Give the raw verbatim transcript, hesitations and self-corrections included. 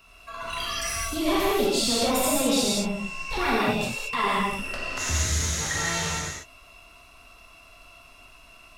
You have reached your destination, planet Earth.